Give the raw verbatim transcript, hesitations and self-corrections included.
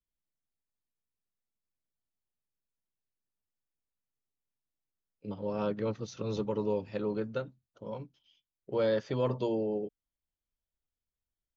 ما هو جيم اوف ثرونز برضه حلو جدا. تمام. وفي برضه